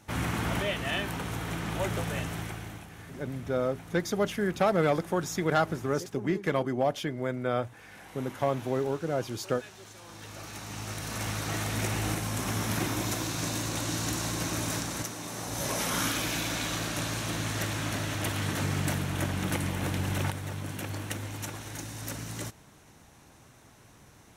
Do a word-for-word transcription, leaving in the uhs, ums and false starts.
Va bene, eh? Molto bene. And uh, thanks so much for your time. I mean, I look forward to see what happens the rest of the week, and I'll be watching when uh, when the convoy organizers start.